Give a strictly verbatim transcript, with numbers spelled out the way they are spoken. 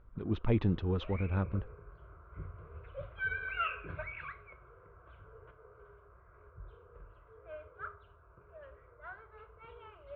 It was patent to us what had happened.